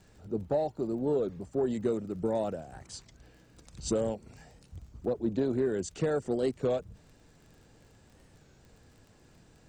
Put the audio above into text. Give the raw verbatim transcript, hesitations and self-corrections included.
the bulk of the wood before you go to the broad axe. So what we do here is carefully cut